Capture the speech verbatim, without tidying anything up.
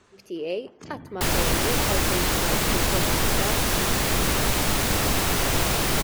tiegħi qatt ma kelli għalfejn ngħid fil-politika.